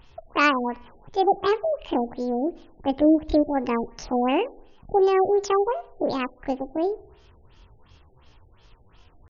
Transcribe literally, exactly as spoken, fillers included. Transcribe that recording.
Child, did it ever occur to you that these people don't care to know each other? We asked quizzically.